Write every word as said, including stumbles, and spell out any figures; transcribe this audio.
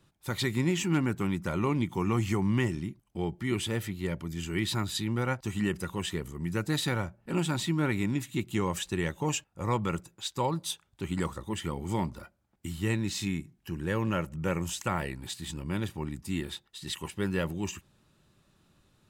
Θα ξεκινήσουμε με τον Ιταλό Νικολό Γιομέλη, ο οποίος έφυγε από τη ζωή σαν σήμερα το χίλια επτακόσια εβδομήντα τέσσερα, ενώ σαν σήμερα γεννήθηκε και ο Αυστριακός Ρόμπερτ Στόλτς το χίλια οκτακόσια ογδόντα. Η γέννηση του Λέοναρντ Μπέρνστάιν στις Ηνωμένες Πολιτείες στις είκοσι πέντε Αυγούστου